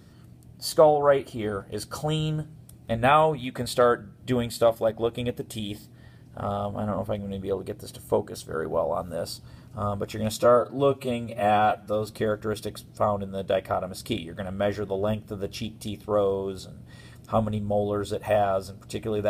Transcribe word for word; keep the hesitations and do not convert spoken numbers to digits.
skull right here is clean, and now you can start doing stuff like looking at the teeth. Um, I don't know if I'm going to be able to get this to focus very well on this, um, but you're going to start looking at those characteristics found in the dichotomous key. You're going to measure the length of the cheek teeth rows and how many molars it has, and particularly that